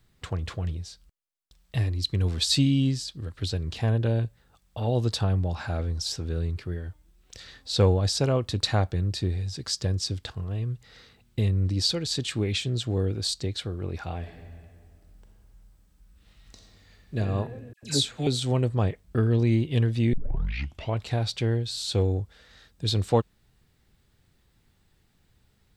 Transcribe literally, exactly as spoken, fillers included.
twenty twenties. And he's been overseas, representing Canada, all the time while having a civilian career. So I set out to tap into his extensive time in these sort of situations where the stakes were really high. Now, this was one of my early interview podcasters, so there's unfortunately